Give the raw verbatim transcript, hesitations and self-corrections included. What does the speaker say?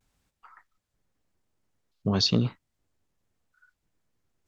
¿O así?